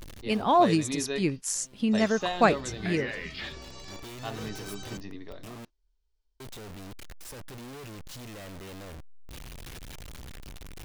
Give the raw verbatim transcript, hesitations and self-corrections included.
In know, all these the music, disputes, he never quite yielded. And the music will continue going on.